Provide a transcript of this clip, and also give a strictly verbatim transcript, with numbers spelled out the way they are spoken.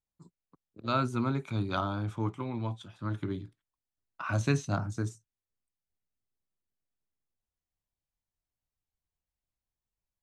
لا الزمالك هي- هيفوت لهم الماتش احتمال كبير. حاسسها حاسسها.